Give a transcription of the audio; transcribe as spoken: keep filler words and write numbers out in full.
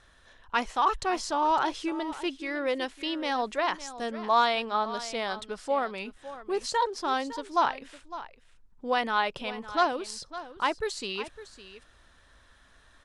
I thought I saw a human figure in a female dress then lying on the sand before me, with some signs of life. When I came close, I perceived